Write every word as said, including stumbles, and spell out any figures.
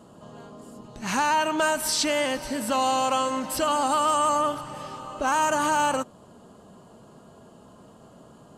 هر مسجد هزاران تا بر هر